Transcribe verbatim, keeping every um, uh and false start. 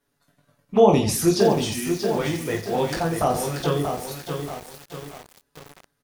莫里斯镇区为美国堪萨斯州